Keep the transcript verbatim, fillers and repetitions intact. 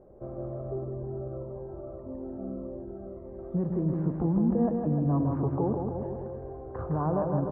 Wir sind verbunden im Namen von Gott, Quelle und